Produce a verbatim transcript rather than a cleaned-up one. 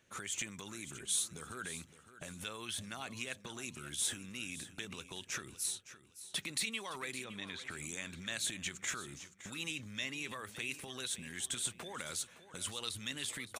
Christian believers, the hurting, and those not yet believers who need biblical truths. To continue our radio ministry and message of truth, we need many of our faithful listeners to support us, as well as ministry